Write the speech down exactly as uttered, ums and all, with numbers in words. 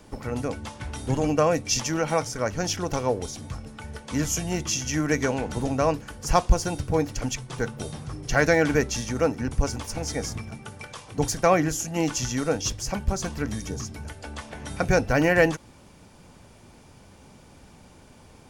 그런 등 노동당의 지지율 하락세가 현실로 다가오고 있습니다. 일 순위 지지율의 경우 노동당은 사 퍼센트포인트 잠식됐고 자유당연립의 지지율은 일 퍼센트 상승했습니다. 녹색당의 일 순위 지지율은 십삼 퍼센트를 유지했습니다. 한편 다니엘 앤드루